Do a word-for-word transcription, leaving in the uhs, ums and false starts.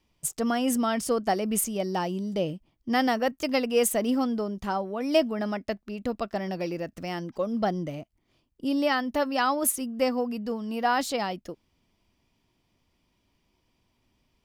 Customise ಮಾಡ್ಸೋ ತಲೆಬಿಸಿಯೆಲ್ಲ ಇಲ್ದೇ ನನ್ ಅಗತ್ಯಗಳ್ಗೆ ಸರಿಹೊಂದೋಂಥ ಒಳ್ಳೆ ಗುಣಮಟ್ಟದ್ ಪೀಠೋಪಕರಣಗಳಿರತ್ವೆ ಅನ್ಕೊಂಡ್ ಬಂದೆ. ಇಲ್ಲಿ ಅಂಥವ್ಯಾವೂ ಸಿಗ್ದೇ ಹೋಗಿದ್ದು ನಿರಾಶೆ ಆಯ್ತು.